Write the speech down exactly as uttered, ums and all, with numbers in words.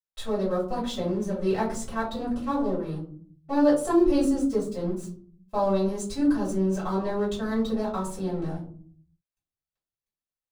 toward the reflections of the ex-captain of cavalry, while at some paces distance, following his two cousins on their return to the hacienda.